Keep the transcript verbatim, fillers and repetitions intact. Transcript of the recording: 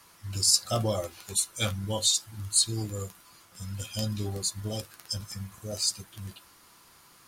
The scabbard was embossed in silver and the handle was black and encrusted with